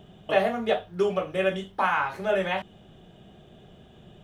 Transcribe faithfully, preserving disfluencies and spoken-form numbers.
แต่ให้มันแบบดูแบบเนรมิตป่าขึ้นมาเลยไหม